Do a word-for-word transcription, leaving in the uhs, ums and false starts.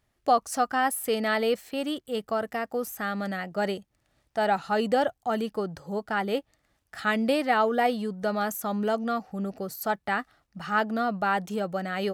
पक्षका सेनाले फेरि एकअर्काको सामना गरे तर हैदर अलीको धोखाले खान्डे रावलाई युद्धमा संलग्न हुनुको सट्टा भाग्न बाध्य बनायो।